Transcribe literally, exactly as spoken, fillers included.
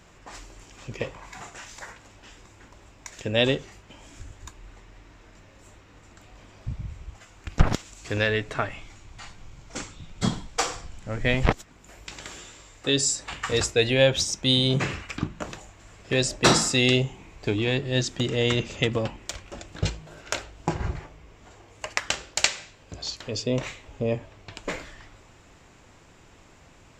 Okay. Connect it. Connect it tight. Okay. This is the U S B U S B C to U S B A cable. As you can see here.